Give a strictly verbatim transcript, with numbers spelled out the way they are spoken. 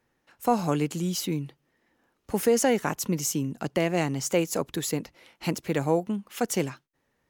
For at holde et ligsyn. Professor i retsmedicin og daværende statsobducent Hans Peter Haugen fortæller.